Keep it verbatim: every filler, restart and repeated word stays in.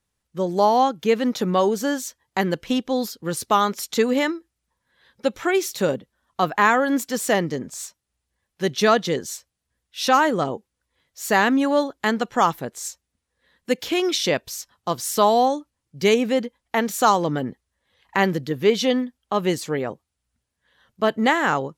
The law given to Moses and the people's response to him, the priesthood of Aaron's descendants, the judges, Shiloh, Samuel and the prophets, the kingships of Saul, David, and Solomon, and the division of Israel. But now